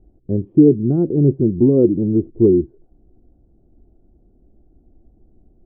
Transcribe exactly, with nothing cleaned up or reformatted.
and shed not innocent blood in this place.